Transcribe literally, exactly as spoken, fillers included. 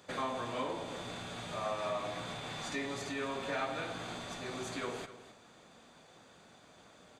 Remote, uh, stainless steel cabinet, stainless steel